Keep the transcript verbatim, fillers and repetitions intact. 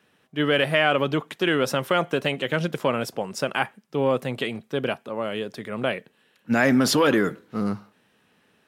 du är det här och vad duktig du är. Sen får jag inte tänka, jag kanske inte får den responsen. Äh, då tänker jag inte berätta vad jag tycker om dig. Nej, men så är det ju. Mm.